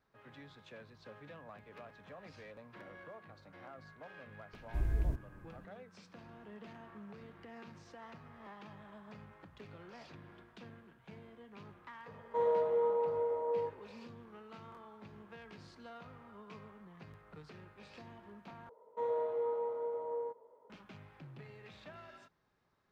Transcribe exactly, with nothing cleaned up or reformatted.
The producer chose it, so if you don't like it, write to Johnny Feeling, Broadcasting House, London, West London, London, okay? It started out and went down south, took a left turn and headed on out. It was moving along very slow now, cause it was driving by.